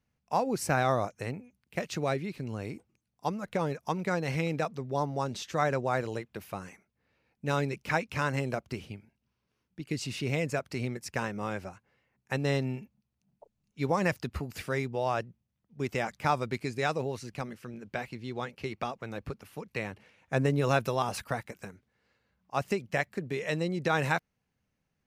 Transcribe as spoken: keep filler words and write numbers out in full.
I will say, all right then, catch a wave, you can lead. I'm not going, I'm going to hand up the one one straight away to Leap to Fame, knowing that Kate can't hand up to him, because if she hands up to him, it's game over. And then you won't have to pull three wide without cover, because the other horses coming from the back of you won't keep up when they put the foot down, and then you'll have the last crack at them. I think that could be, and then you don't have